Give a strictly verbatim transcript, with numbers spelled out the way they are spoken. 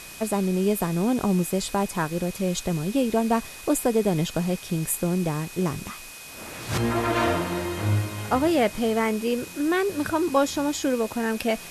در زمینه زنان، آموزش و تغییرات اجتماعی ایران و استاد دانشگاه کینگستون در لندن. آقای پیوندی، من میخوام با شما شروع بکنم که